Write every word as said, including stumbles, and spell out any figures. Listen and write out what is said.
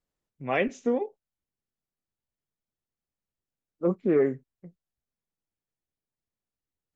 Meinst du? Okay.